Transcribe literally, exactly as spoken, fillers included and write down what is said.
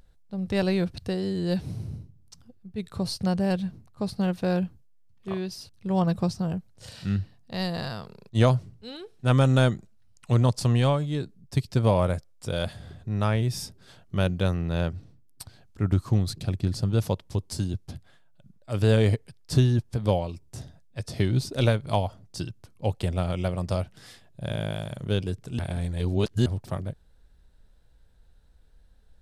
De delar ju upp det i byggkostnader, kostnader för hus, ja. lånekostnader. Mm. Eh, ja, mm. Nej, men, och något som jag tyckte var rätt eh, nice med den eh, produktionskalkyl som vi har fått på typ, vi har ju typ valt ett hus, eller ja, typ, och en leverantör. Eh, vi är lite inne i O I fortfarande.